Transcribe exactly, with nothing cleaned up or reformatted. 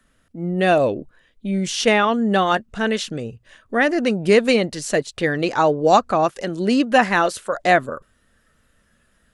No, you shall not punish me. Rather than give in to such tyranny, I'll walk off and leave the house forever."